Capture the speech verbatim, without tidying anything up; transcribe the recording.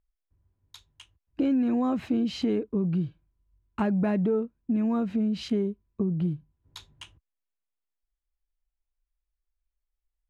Kí ni wọ́n fi ń ṣe ògì? Àgbàdo ni wọ́n fi ń ṣe ògì.